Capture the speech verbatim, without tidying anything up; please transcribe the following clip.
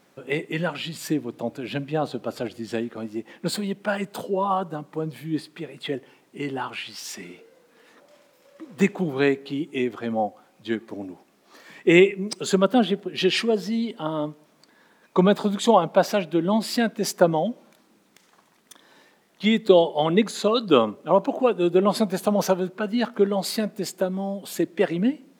Élargissez vos tentes. J'aime bien ce passage d'Isaïe quand il dit « Ne soyez pas étroits d'un point de vue spirituel, élargissez. Découvrez qui est vraiment Dieu pour nous. » Et ce matin, j'ai, j'ai choisi un, comme introduction un passage de l'Ancien Testament qui est en, en Exode. Alors pourquoi de, de l'Ancien Testament? Ça ne veut pas dire que l'Ancien Testament s'est périmé.